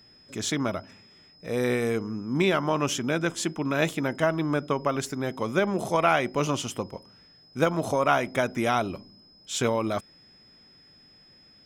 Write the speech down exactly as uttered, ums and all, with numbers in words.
και σήμερα ε, μία μόνο συνέντευξη που να έχει να κάνει με το Παλαιστινιακό. Δεν μου χωράει, πώς να σας το πω, δεν μου χωράει κάτι άλλο σε όλα αυτά.